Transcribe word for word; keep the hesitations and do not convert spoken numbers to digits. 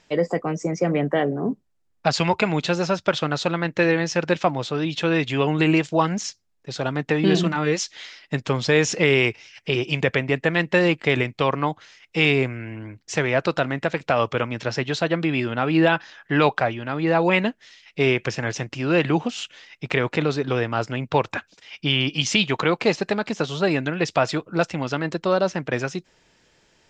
esta conciencia ambiental, ¿no? Asumo que muchas de esas personas solamente deben ser del famoso dicho de You only live once, de solamente vives Mm, una vez. Entonces, eh, eh, independientemente de que el entorno em, se vea totalmente afectado, pero mientras ellos hayan vivido una vida loca y una vida buena, eh, pues en el sentido de lujos, y creo que los de- lo demás no importa. Y, y sí, yo creo que este tema que está sucediendo en el espacio, lastimosamente todas las empresas y